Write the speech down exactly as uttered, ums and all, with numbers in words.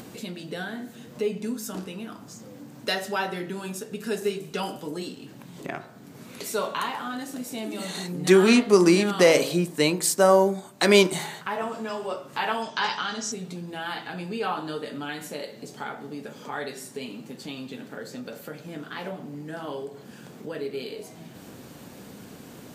can be done, they do something else. That's why they're doing so, because they don't believe. Yeah. So I honestly, Samuel, do not Do we believe know. that he thinks though? I mean, I don't know what I don't. I honestly do not. I mean, we all know that mindset is probably the hardest thing to change in a person, but for him, I don't know what it is.